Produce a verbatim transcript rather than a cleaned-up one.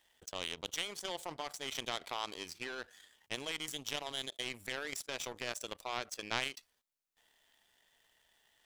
I tell you. But James Hill from Bucs Nation dot com is here. And ladies and gentlemen, a very special guest of the pod tonight.